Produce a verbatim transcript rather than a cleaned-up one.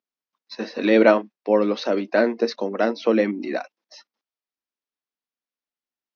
Se celebran por los habitantes con gran solemnidad.